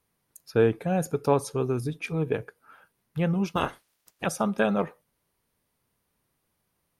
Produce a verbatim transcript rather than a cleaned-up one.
Заикаясь, пытался возразить человек: – Мне нужно… Я сам тенор.